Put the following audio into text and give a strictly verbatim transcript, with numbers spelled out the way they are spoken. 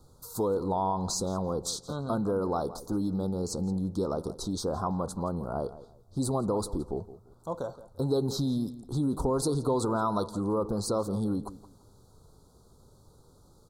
foot long sandwich mm-hmm. under like three minutes, and then you get like a t-shirt. How much money, right? He's one of those people. Okay. And then he he records it. He goes around like Europe and stuff, and he. Rec-